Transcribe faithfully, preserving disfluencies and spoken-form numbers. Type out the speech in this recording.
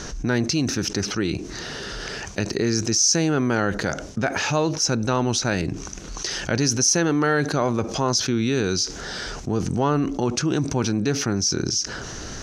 nineteen fifty-three. It is the same America that held Saddam Hussein. It is the same America of the past few years, with one or two important differences.